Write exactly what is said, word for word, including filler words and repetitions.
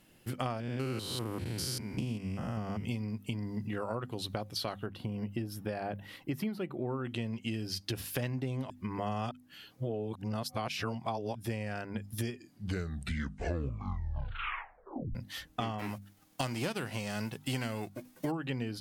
uh, seen um, in in your articles about the soccer team is that it seems like Oregon is defending ma or than the than the opponent. Um, on the other hand, you know, Oregon is